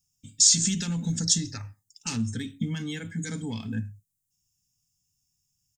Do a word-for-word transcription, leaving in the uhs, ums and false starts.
Si fidano con facilità, altri in maniera più graduale.